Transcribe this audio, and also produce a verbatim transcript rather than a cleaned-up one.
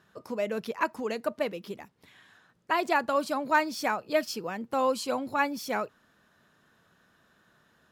哭袂落去，啊哭咧佫爬袂起来。大家都相欢笑，也是阮都相欢笑。